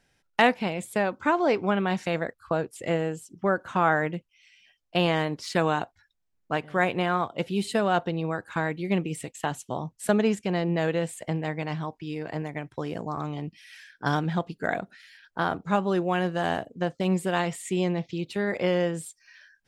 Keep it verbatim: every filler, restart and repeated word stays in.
Okay. So probably one of my favorite quotes is work hard and show up. Like right now, if you show up and you work hard, you're going to be successful. Somebody's going to notice and they're going to help you and they're going to pull you along and um, help you grow. Um, probably one of the, the things that I see in the future is